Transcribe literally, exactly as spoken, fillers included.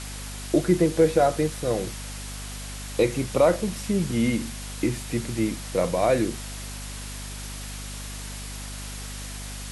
O que tem que prestar atenção é que para conseguir esse tipo de trabalho,